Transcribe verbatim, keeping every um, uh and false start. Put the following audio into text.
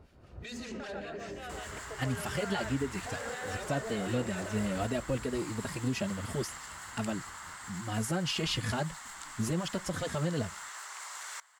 אני מפחד להגיד את זה קצת, זה קצת, לא יודע, זה אוהדי הפועל כדי, בטח יגידו שאני מנחוס, אבל מאזן שש אחד, זה מה שאתה צריך לכוון אליו.